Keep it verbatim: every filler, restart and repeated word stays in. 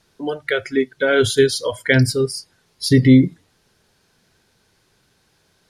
Roman Catholic Diocese of Kansas City.